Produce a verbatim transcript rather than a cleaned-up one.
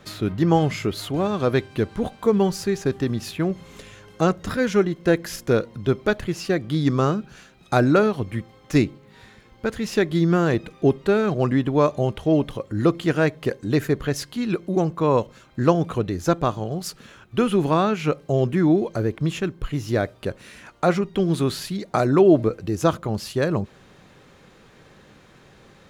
Ce dimanche soir, avec pour commencer cette émission, un très joli texte de Patricia Guillemin, À l'heure du thé. Patricia Guillemin est auteure, on lui doit entre autres L'Oquirec, l'effet Presqu'île ou encore L'encre des apparences, deux ouvrages en duo avec Michel Priziac. Ajoutons aussi À l'aube des arcs-en-ciel.